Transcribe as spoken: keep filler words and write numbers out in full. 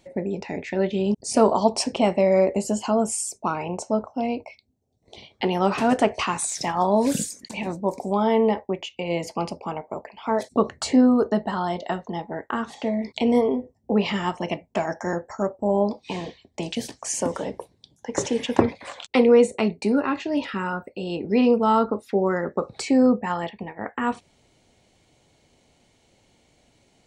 for the entire trilogy. So all together, this is how the spines look like. And I love how it's like pastels. We have book one, which is Once Upon a Broken Heart. Book two, The Ballad of Never After. And then we have like a darker purple, and they just look so good next to each other. Anyways, I do actually have a reading vlog for book two, Ballad of Never After.